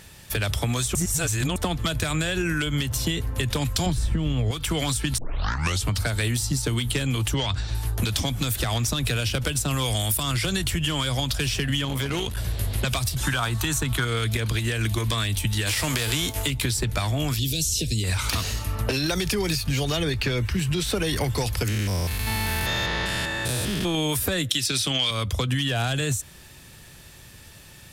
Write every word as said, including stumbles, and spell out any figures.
fait la promotion. Ça, c'est une tante maternelle. Le métier est en tension. Retour ensuite. Ils sont très réussis ce week-end autour de trente-neuf quarante-cinq à la Chapelle-Saint-Laurent. Enfin, un jeune étudiant est rentré chez lui en vélo. La particularité, c'est que Gabriel Gobin étudie à Chambéry et que ses parents vivent à Sirières. La météo à l'issue du journal avec plus de soleil encore prévu. Aux faits qui se sont produits à Alès.